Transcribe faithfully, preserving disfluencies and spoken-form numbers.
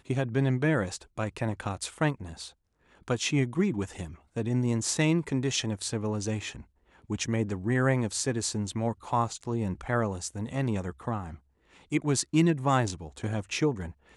He had been embarrassed by Kennicott's frankness, but she agreed with him that in the insane condition of civilization, which made the rearing of citizens more costly and perilous than any other crime, it was inadvisable to have children